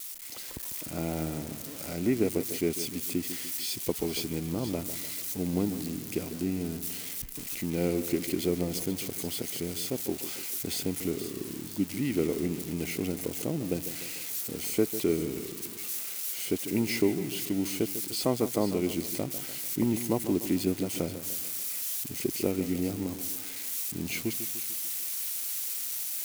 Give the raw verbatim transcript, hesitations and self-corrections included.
à, à aller vers votre créativité. Si ce n'est pas professionnellement, ben, au moins de garder euh, qu'une heure ou quelques heures dans la semaine soient consacrées à ça pour le simple euh, goût de vivre. Alors, une, une chose importante, ben, euh, faites, euh, faites une chose que vous faites sans attendre de résultat, uniquement pour le plaisir de la faire. Faites-la régulièrement. Une chose